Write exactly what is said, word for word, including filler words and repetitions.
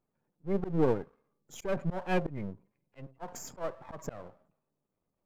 River Road, Strathmore Avenue, and Oxford Hotel.